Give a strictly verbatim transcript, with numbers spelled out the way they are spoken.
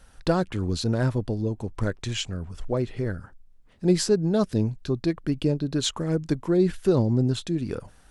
Doctor was an affable local practitioner with white hair, and he said nothing till Dick began to describe the gray film in the studio.